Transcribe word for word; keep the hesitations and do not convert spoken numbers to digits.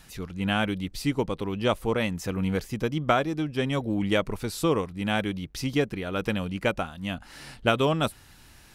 ordinario di psicopatologia forense all'Università di Bari, ed Eugenio Aguglia, professore ordinario di psichiatria all'Ateneo di Catania. La donna